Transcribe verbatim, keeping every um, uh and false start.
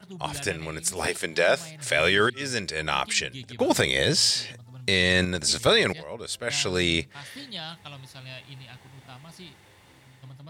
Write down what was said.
Often when it's life and death, failure isn't an option. The cool thing is, in the civilian world, especially